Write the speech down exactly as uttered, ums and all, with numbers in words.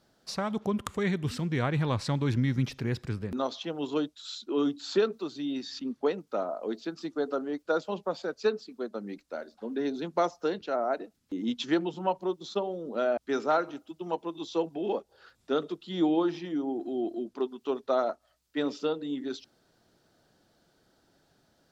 Passado, quanto que foi a redução de área em relação a dois mil e vinte e três, presidente? Nós tínhamos oitocentos e cinquenta mil hectares, fomos para setecentos e cinquenta mil hectares. Então, reduzimos bastante a área e tivemos uma produção, é, apesar de tudo, uma produção boa. Tanto que hoje o, o, o produtor está pensando em investir